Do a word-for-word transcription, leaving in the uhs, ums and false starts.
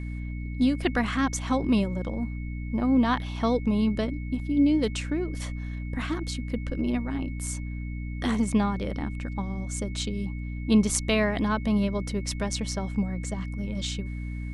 You could perhaps help me a little. No, not help me, but if you knew the truth, perhaps you could put me to rights." "That is not it, after all," said she, in despair at not being able to express herself more exactly as she